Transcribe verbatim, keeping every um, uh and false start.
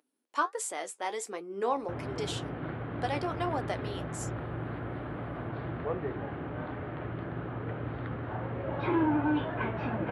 Papa says that is my normal condition, but I don't know what that means. One day now.